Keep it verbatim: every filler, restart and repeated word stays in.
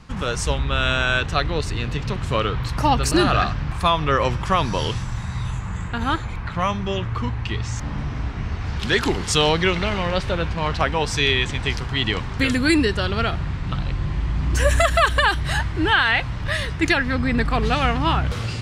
Som eh, taggade oss i en TikTok förut. Kaksnubbe. Den här, founder of Crumbl. Aha. Crumbl Cookies. Det är coolt. Så grundaren av det här stället har taggat oss i sin TikTok-video. Vill du gå in dit då, eller vadå? Nej. Nej, det är klart att vi får gå in och kolla vad de har.